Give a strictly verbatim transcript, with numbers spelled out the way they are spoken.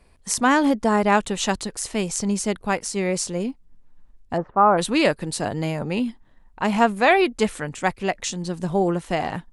The smile had died out of Shattuck's face, and he said quite seriously, "As far as we are concerned, Naomi, I have very different recollections of the whole affair.